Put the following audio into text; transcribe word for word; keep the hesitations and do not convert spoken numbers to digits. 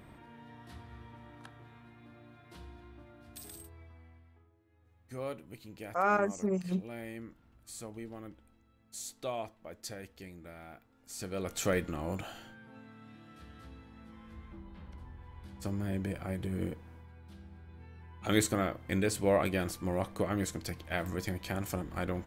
Good, we can get ah, another claim. So we want to start by taking the Sevilla trade node. So maybe I do... I'm just gonna, in this war against Morocco, I'm just gonna take everything I can from them. I don't